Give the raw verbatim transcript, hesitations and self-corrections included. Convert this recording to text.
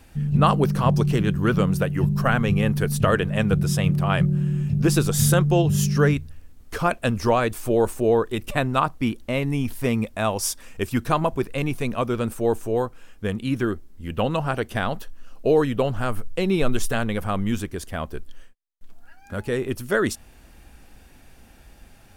Not with complicated rhythms that you're cramming in to start and end at the same time. This is a simple, straight, cut and dried four four. It cannot be anything else. If you come up with anything other than four four, then either you don't know how to count or you don't have any understanding of how music is counted. Okay, it's very